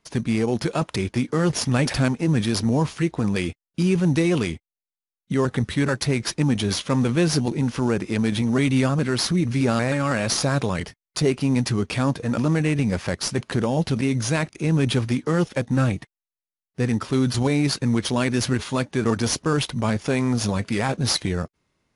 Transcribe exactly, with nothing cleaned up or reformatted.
to be able to update the Earth's nighttime images more frequently, even daily. Your computer takes images from the Visible Infrared Imaging Radiometer Suite V I R S satellite, taking into account and eliminating effects that could alter the exact image of the Earth at night. That includes ways in which light is reflected or dispersed by things like the atmosphere.